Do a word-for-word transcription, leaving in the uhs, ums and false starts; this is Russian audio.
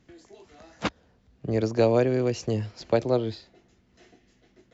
не разговаривай во сне спать ложись